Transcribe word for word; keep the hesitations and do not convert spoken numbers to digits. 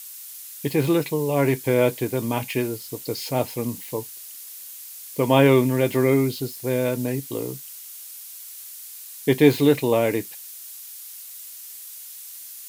It is little I repair to the matches of the saffron folk, though my own red roses there may blow. It is little I repair.